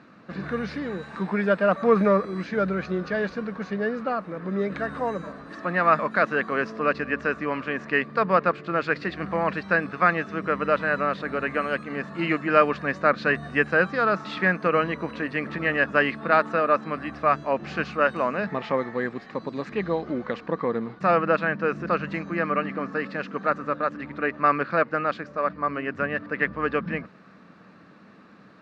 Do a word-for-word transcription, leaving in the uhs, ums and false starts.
Wszystko ruszyło. Kukurydza teraz pozdno ruszyła do rośnięcia, a jeszcze do koszenia niezdatna, bo miękka kolba. Wspaniała okazja, jaką jest stulecie diecezji łomżyńskiej. To była ta przyczyna, że chcieliśmy połączyć te dwa niezwykłe wydarzenia dla naszego regionu, jakim jest i jubileusz najstarszej diecezji oraz święto rolników, czyli dziękczynienie za ich pracę oraz modlitwa o przyszłe plony. Marszałek województwa podlaskiego Łukasz Prokorym. Całe wydarzenie to jest to, że dziękujemy rolnikom za ich ciężką pracę, za pracę, dzięki której mamy chleb na naszych stołach, mamy jedzenie, tak jak powiedział pięknie